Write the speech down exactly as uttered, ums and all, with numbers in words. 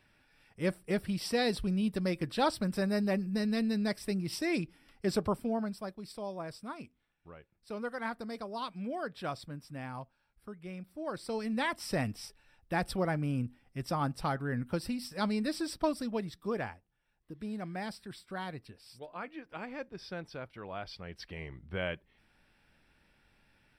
If if he says we need to make adjustments, and then then then, then the next thing you see is a performance like we saw last night. Right. So they're going to have to make a lot more adjustments now for game four. So in that sense, that's what I mean. It's on Todd Reirden because he's, I mean, this is supposedly what he's good at, the being a master strategist. Well, I just, I had the sense after last night's game that